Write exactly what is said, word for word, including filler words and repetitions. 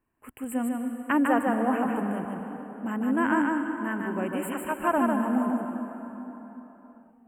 कुथुजों आनजाद न'आव हाबदोंमोन मानोना आं नांगौ बायदि साखा फारा नङामोन।